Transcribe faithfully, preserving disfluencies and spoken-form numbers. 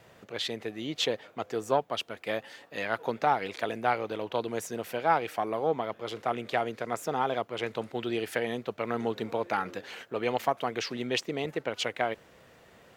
Il presidente di I C E, Matteo Zoppas, perché eh, raccontare il calendario dell'Autódromo Estradino Ferrari, farlo a Roma, rappresentarlo in chiave internazionale, rappresenta un punto di riferimento per noi molto importante. Lo abbiamo fatto anche sugli investimenti per cercare